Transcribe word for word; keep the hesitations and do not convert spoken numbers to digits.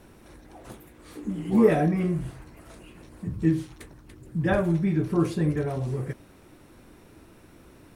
Yeah, I mean, it, that would be the first thing that I would look at.